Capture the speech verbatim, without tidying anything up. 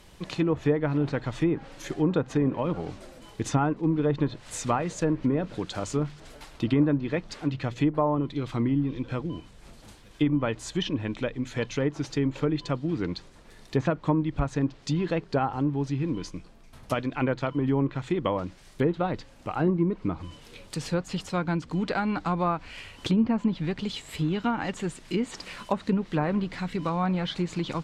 Ein Kilo fair gehandelter Kaffee für unter zehn Euro. Wir zahlen umgerechnet zwei Cent mehr pro Tasse. Die gehen dann direkt an die Kaffeebauern und ihre Familien in Peru. Eben weil Zwischenhändler im Fairtrade-System völlig tabu sind. Deshalb kommen die paar Cent direkt da an, wo sie hin müssen. Bei den anderthalb Millionen Kaffeebauern. Weltweit. Bei allen, die mitmachen. Das hört sich zwar ganz gut an, aber klingt das nicht wirklich fairer, als es ist? Oft genug bleiben die Kaffeebauern ja schließlich auf